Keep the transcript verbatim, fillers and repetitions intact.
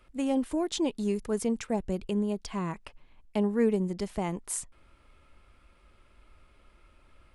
The unfortunate youth was intrepid in the attack and rude in the defense.